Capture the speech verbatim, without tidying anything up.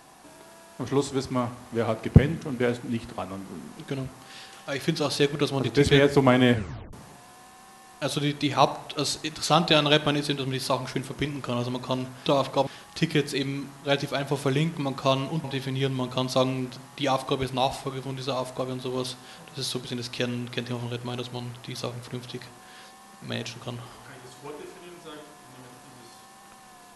Am Schluss wissen wir, wer hat gepennt und wer ist nicht dran. Und genau. Aber ich finde es auch sehr gut, dass man also die... Das wäre jetzt so meine... Also die, die Haupt, das Interessante an Redmine ist eben, dass man die Sachen schön verbinden kann. Also man kann Aufgaben, Tickets eben relativ einfach verlinken, man kann unten definieren, man kann sagen, die Aufgabe ist Nachfolge von dieser Aufgabe und sowas. Das ist so ein bisschen das Kern, Kernthema von Redmine, dass man die Sachen vernünftig managen kann.